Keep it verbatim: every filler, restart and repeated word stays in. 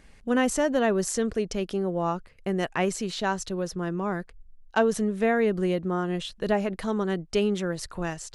When I said that I was simply taking a walk and that icy Shasta was my mark, I was invariably admonished that I had come on a dangerous quest.